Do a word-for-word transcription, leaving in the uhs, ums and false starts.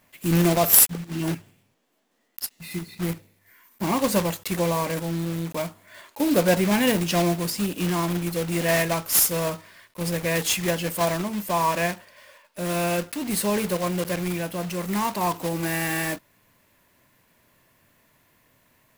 innovazione. Sì, sì, sì. No, una cosa particolare comunque. Comunque per rimanere, diciamo così, in ambito di relax, eh, cose che ci piace fare o non fare, eh, tu di solito quando termini la tua giornata come